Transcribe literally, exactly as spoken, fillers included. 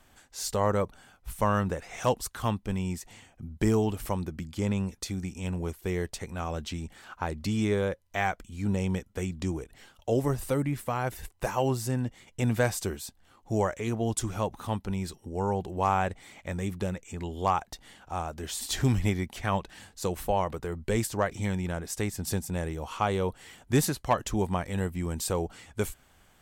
startup firm that helps companies build from the beginning to the end with their technology idea, app, you name it, they do it. Over thirty-five thousand investors who are able to help companies worldwide, and they've done a lot. Uh, there's too many to count so far, but they're based right here in the United States in Cincinnati, Ohio. This is part two of my interview, and so the